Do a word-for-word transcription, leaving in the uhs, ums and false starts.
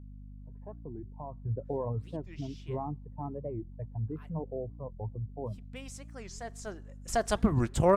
Successfully passes the oral assessment grants the candidate a conditional offer or employment. He basically sets, a, sets up a rhetorical